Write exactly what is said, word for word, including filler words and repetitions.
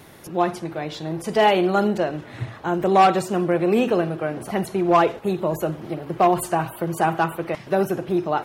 White immigration. And today in London, um, the largest number of illegal immigrants tend to be white people. So, you know, the bar staff from South Africa, those are the people